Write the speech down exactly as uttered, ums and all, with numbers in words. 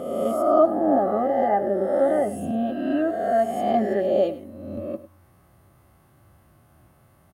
Es fundador de la productora de cine New York Times Entertainment.